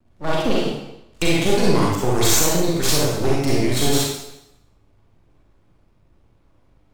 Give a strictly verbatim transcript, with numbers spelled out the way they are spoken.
Like me. And keep in mind, for over seventy percent of LinkedIn users,